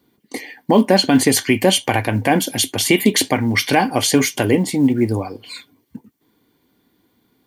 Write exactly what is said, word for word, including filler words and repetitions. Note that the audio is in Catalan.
Moltes van ser escrites per a cantants específics per mostrar els seus talents individuals.